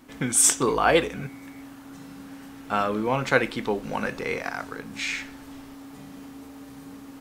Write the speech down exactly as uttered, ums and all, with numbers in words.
Sliding. Uh, we want to try to keep a one a day average.